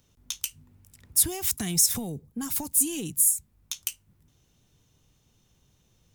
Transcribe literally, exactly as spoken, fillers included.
twelve times four na forty-eight.